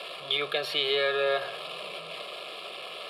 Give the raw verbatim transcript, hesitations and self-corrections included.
You can see here uh,